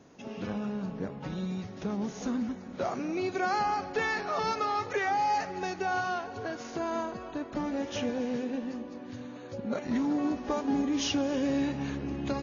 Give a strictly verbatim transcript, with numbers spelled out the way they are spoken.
Draga, pitao sam da mi vrate ono vrijeme, da ne sate proljeće, da ljubav miriše.